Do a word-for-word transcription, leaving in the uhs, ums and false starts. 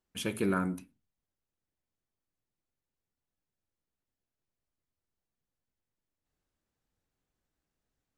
المشاكل اللي عندي.